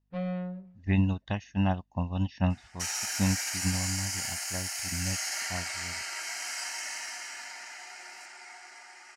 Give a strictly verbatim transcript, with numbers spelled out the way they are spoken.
The notational conventions for sequences normally apply to nets as well.